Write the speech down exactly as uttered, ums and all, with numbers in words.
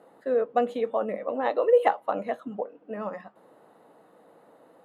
คือบางทีพอเหนื่อยมากๆก็ไม่ได้อยากฟังแค่คำบ่นนึกออกไหมคะ